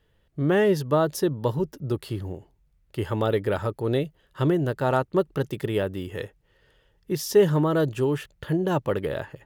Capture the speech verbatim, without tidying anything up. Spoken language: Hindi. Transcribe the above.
मैं इस बात से बहुत दुखी हूँ कि हमारे ग्राहकों ने हमें नकारात्मक प्रतिक्रिया दी है, इससे हमारा जोश ठंडा पड़ गया है।